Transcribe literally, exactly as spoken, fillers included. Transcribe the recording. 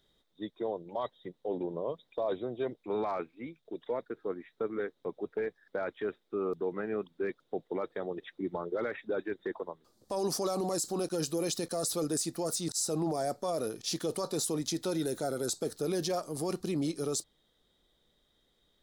zic eu, în maxim o lună, să ajungem la zi cu toate solicitările făcute pe acest domeniu de populația municipiului Mangalia și de agenții economici. Paul Foleanu mai spune că își dorește ca astfel de situații să nu mai apară și că toate solicitările care respectă legea vor primi răspuns.